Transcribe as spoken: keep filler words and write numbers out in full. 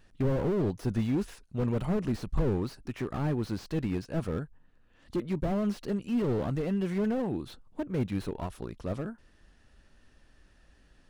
"You are old," said the youth. "One would hardly suppose that your eye was as steady as ever. Yet you balanced an eel on the end of your nose. What made you so awfully clever?"